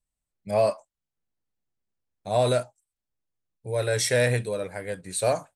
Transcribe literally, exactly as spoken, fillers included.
اه اه لا، ولا شاهد ولا الحاجات دي صح.